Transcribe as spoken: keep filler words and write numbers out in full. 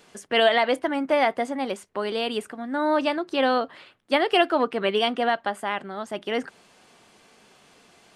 pero a la vez también te, te hacen el spoiler y es como, no, ya no quiero, ya no quiero como que me digan qué va a pasar, ¿no? O sea, quiero